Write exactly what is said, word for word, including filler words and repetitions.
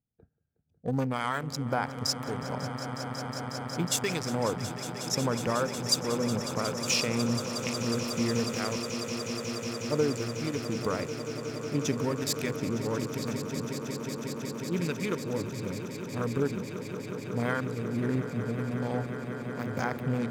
Only my arms and back disappeared all. Each thing is an orb. Some are dark and swirling with clouds of shame, anger, fear, and doubt. Others are beautifully bright, each a gorgeous gift that you've already presented. Even the beautiful orbs are a burden. My arms are weary from holding them all. My back nearly